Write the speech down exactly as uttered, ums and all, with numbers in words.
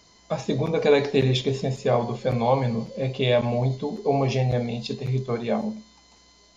A segunda característica essencial do fenômeno é que é muito homogeneamente territorial.